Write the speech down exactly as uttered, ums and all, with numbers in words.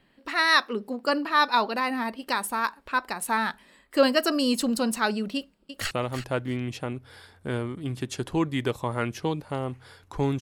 ภาพหรือ Google ภาพเอาก็ได้นะคะที่กาซาภาพกาซาคือมันก็จะมีชุมชนชาวยิวที่هم تدوین میشن اینکه چطور دیده خواهند شد هم کنج